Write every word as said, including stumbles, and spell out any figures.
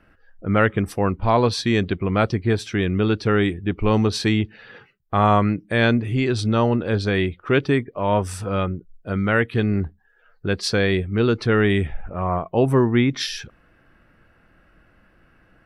American foreign policy and diplomatic history and military diplomacy. Um, and he is known as a critic of um, American, let's say, military uh, overreach.